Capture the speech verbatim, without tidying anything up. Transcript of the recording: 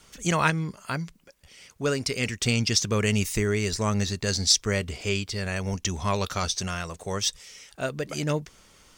you know, I'm I'm willing to entertain just about any theory as long as it doesn't spread hate, and I won't do Holocaust denial, of course. Uh, but, you know,